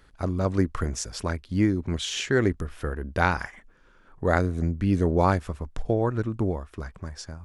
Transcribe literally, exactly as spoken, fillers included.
A lovely princess like you must surely prefer to die rather than be the wife of a poor little dwarf like myself."